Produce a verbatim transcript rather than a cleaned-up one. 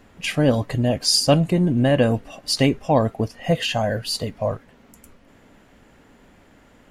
Trail connects Sunken Meadow State Park with Heckscher State Park.